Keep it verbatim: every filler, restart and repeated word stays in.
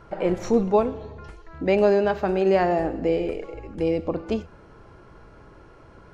El fútbol, vengo de una familia de, de deportistas.